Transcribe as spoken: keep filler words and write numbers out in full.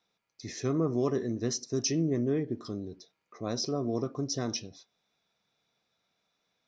Die Firma wurde in West Virginia neu gegründet, Chrysler wurde Konzernchef.